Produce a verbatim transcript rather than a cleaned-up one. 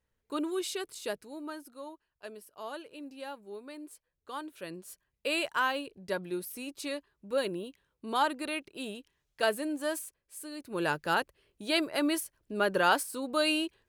کُنوُہ شیتھ شتوُہ منٛز گوٚو أمِس آل India women's conference A I W C چہِ بٲنی مارگریٹ ای کزٕنزَس سۭتۍ مُلاقات، ییٚمۍ أمِس مدراس صوبٲئی۔